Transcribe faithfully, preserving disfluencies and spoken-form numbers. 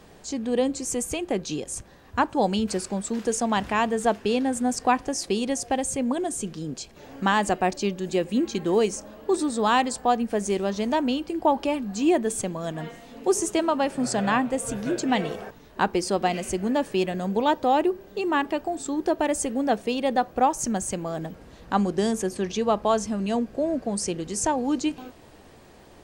durante sessenta dias. Atualmente, as consultas são marcadas apenas nas quartas-feiras para a semana seguinte, mas a partir do dia vinte e dois, os usuários podem fazer o agendamento em qualquer dia da semana. O sistema vai funcionar da seguinte maneira: a pessoa vai na segunda-feira no ambulatório e marca a consulta para segunda-feira da próxima semana. A mudança surgiu após reunião com o Conselho de Saúde